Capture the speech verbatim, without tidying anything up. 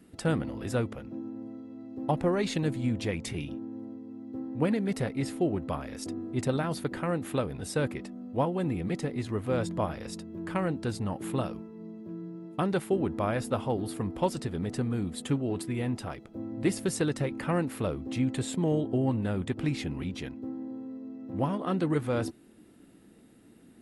Terminal is open. Operation of U J T. When emitter is forward biased, it allows for current flow in the circuit, while when the emitter is reverse biased, current does not flow. Under forward bias, the holes from positive emitter moves towards the N-type. This facilitate current flow due to small or no depletion region. While under reverse